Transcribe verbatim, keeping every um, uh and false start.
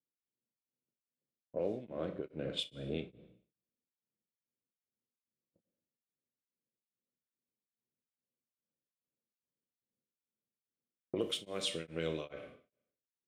Oh my goodness me. It looks nicer in real life.